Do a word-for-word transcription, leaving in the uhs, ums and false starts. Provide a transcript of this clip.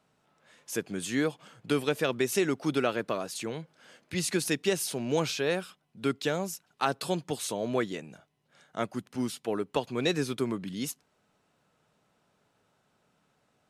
Cette mesure devrait faire baisser le coût de la réparation, puisque ces pièces sont moins chères, de quinze à trente pour cent en moyenne. Un coup de pouce pour le porte-monnaie des automobilistes.